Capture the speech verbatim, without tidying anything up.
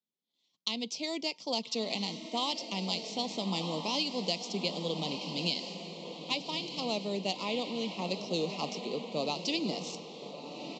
I'm a tarot deck collector, and I thought I might sell some of my more valuable decks to get a little money coming in. I find, however, that I don't really have a clue how to go about doing this.